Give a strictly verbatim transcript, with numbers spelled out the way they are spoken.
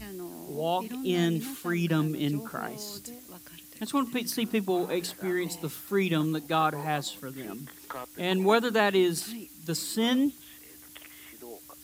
walk in freedom in Christ. I just want to see people experience the freedom that God has for them. And whether that is the sin